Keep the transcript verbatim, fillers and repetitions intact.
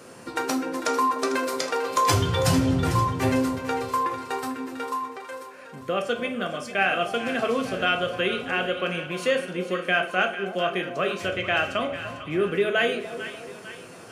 दर्शकबिन नमस्कार। दर्शकबिनहरू सदा जस्तै आज पनि विशेष रिपोर्टका साथ उपस्थित भइसकेका छौं। यो भिडियोलाई